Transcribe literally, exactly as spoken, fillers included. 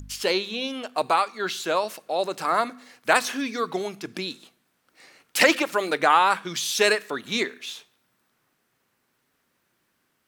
saying about yourself all the time, that's who you're going to be. Take it from the guy who said it for years.